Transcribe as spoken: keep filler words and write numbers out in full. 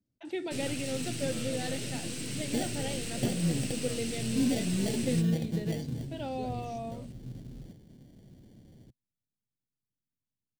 Anche magari che non sapevo giocare a calcio. Cioè, io la farei una partita con le mie amiche per ridere, però